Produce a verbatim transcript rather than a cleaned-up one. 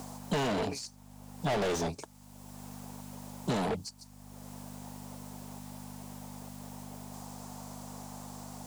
Mm. Amazing. Mm.